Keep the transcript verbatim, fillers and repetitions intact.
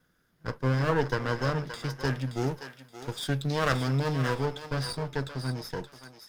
La parole est à Madame Christelle Dubos, pour soutenir l'amendement numéro trois cent quatre-vingt-dix-sept.